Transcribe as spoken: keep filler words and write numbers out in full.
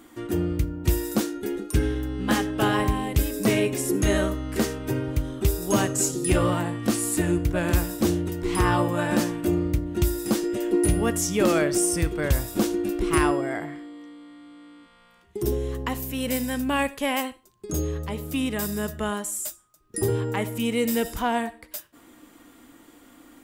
My body makes milk. What's your superpower? What's your superpower? I feed in the market. I feed on the bus. I feed in the park.